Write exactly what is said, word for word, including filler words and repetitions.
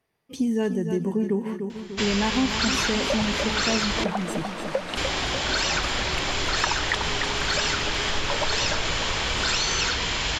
Épisode des brûlots, les marins français ont été très utilisés.